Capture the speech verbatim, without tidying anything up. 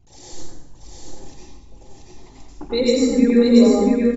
Песня Бью.